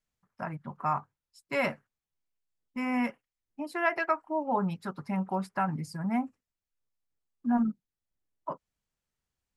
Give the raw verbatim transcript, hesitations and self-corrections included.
たりとかして、で、編集ライター学広報にちょっと転校したんですよね。なん